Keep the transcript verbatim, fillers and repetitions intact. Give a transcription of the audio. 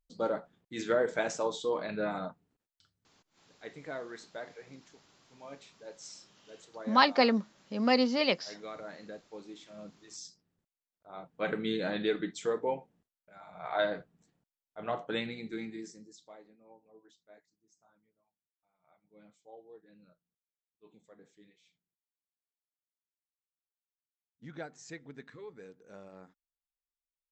but uh, he's very fast also, and uh, I think I respect him too, too much. That's that's why uh, Malcolm, Marizelex. I got uh, in that position. This uh, put me a little bit trouble. Uh, I I'm not planning on doing this in this fight. You know, no respect this time. You know, uh, I'm going forward and uh, looking for the finish. You got sick with the COVID. Uh,